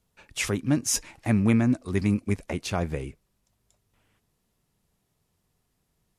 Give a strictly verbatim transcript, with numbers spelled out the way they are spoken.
treatments, and women living with H I V.